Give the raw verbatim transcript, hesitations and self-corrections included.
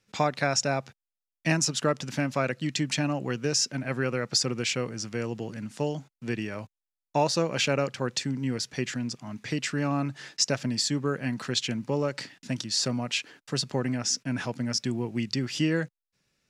podcast app, and subscribe to the FanFlyDeck YouTube channel where this and every other episode of the show is available in full video. Also, a shout out to our two newest patrons on Patreon, Stephanie Suber and Christian Bullock. Thank you so much for supporting us and helping us do what we do here.